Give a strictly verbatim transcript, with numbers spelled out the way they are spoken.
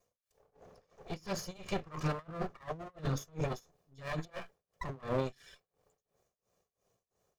Es así que proclamaron a uno de los suyos, Yahya, como emir.